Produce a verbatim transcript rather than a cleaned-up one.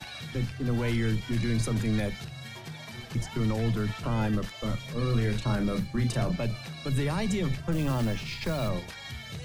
that in a way you're you're doing something that it's to an older time, of uh, earlier time of retail. But but the idea of putting on a show